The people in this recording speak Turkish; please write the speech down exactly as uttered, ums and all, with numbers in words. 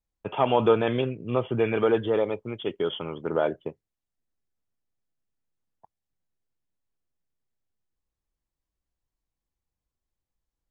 E, tam o dönemin nasıl denir böyle ceremesini çekiyorsunuzdur belki.